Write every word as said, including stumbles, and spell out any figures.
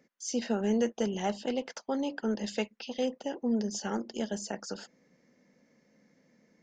Sie verwendete Live-Elektronik und Effektgeräte, um den Sound ihres Saxophons zu verstärken.